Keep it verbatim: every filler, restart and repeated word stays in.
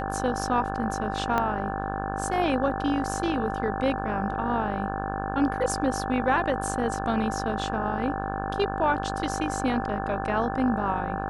so soft and so shy. Say, what do you see with your big round eye? On Christmas wee rabbit, says Bunny so shy. Keep watch to see Santa go galloping by.